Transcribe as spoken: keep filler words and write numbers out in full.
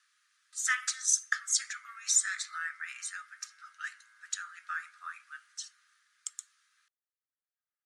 The centre's considerable research library is open to the public, but only by appointment.